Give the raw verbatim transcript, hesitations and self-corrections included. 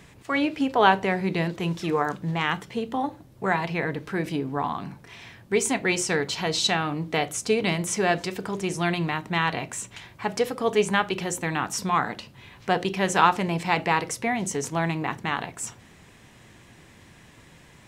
For you people out there who don't think you are math people, we're out here to prove you wrong. Recent research has shown that students who have difficulties learning mathematics have difficulties not because they're not smart, but because often they've had bad experiences learning mathematics.